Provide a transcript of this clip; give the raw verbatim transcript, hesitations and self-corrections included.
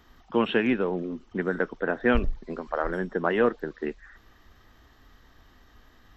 conseguido un nivel de cooperación incomparablemente mayor que el que